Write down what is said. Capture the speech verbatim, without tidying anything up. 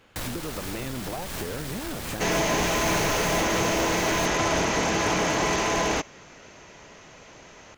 A bit of the Man in Black there, yeah.